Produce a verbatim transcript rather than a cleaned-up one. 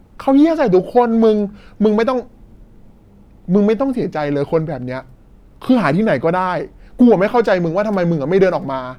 เขาเหี้ยใส่ทุกคนมึงมึงไม่ต้องมึงไม่ต้องเสียใจเลยคนแบบเนี้ยคือหาที่ไหนก็ได้กูไม่เข้าใจมึงว่าทำไมมึงไม่เดินออกมา